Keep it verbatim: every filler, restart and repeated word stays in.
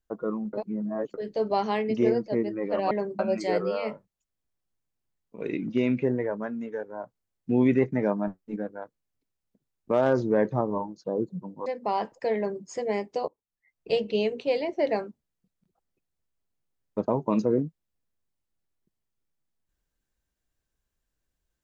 करूं कहीं मैं फिर तो बाहर निकलो गेम तबीयत खेलने का खराब, लंका मन नहीं कर बजानी है। रहा। वही गेम खेलने का मन नहीं कर रहा। मूवी देखने का मन नहीं कर रहा। बस बैठा हुआ हूँ, क्या ही करूंगा। मैं बात कर लो मुझसे, मैं तो एक गेम खेले फिर हम। बताओ कौन सा गेम।